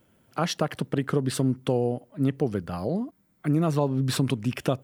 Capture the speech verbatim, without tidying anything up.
Až takto príkro by som to nepovedal a nenazval by som to diktát.